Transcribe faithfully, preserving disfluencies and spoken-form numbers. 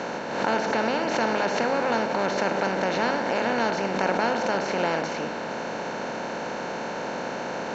Els camins, amb la seua blancor serpentejant, eren els intervals del silenci.